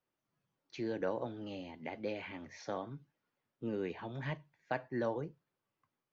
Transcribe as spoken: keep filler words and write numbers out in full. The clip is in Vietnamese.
Chưa đỗ ông nghè đã đe hàng xóm, người hống hách phách lối